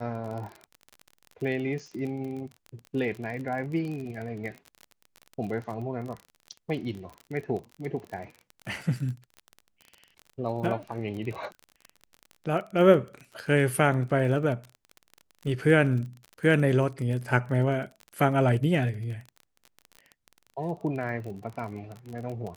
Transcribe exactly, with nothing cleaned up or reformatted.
เอ่อ playlist in late night driving อะไรเงี้ยผมไปฟังพวกนั้นแบบไม่อินหรอกไม่ถูกไม่ถูกใจ เราเราฟังอย่างนี้ดีกว่าแล้วแล้วแบบเคยฟังไปแล้วแบบมีเพื่อนเพื่อนในรถอย่างเงี้ยทักไหมว่าฟังอะไรเนี่ยอะไรอย่างเงี้ยอ๋อคุณนายผมประจำครับไม่ต้องห่วง